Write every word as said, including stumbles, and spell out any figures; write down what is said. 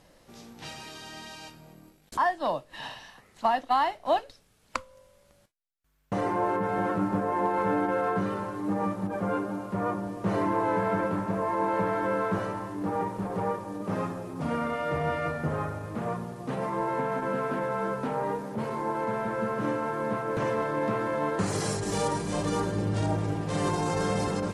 Also, zwei, drei und...